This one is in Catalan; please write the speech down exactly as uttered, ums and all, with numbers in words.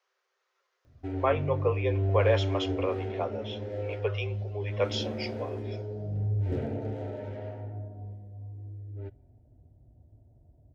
Mai no calien quaresmes predicades, ni patir incomoditats sensuals.